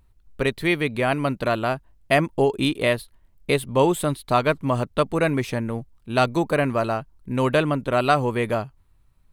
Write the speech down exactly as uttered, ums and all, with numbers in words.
ਪ੍ਰਿਥਵੀ ਵਿਗਿਆਨ ਮੰਤਰਾਲਾ M O E S ਇਸ ਬਹੁ ਸੰਸਥਾਗਤ ਮਹੱਤਵਪੂਰਨ ਮਿਸ਼ਨ ਨੂੰ ਲਾਗੂ ਕਰਨ ਵਾਲਾ ਨੋਡਲ ਮੰਤਰਾਲਾ ਹੋਵੇਗਾ।